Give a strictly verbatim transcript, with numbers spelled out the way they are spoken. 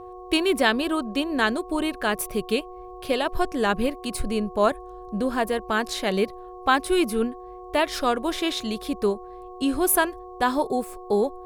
তিনি জমির উদ্দিন নানুপুরির কাছ থেকে খেলাফত লাভের কিছুদিন পর দুহাজার পাঁচ সালের পাঁচই জুন তাঁর সর্বশেষ লিখিত ইহসান তাওউফ ও